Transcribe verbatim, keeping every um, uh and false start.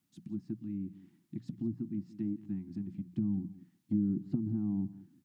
explicitly explicitly state things, and if you don't, you're somehow